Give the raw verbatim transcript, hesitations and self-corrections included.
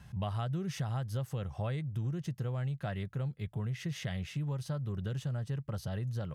बहादूर शाह जफर हो एक दूरचित्रवाणी कार्यक्रम एकुणीसशें श्यायशीं वर्सा दूरदर्शनाचेर प्रसारीत जालो.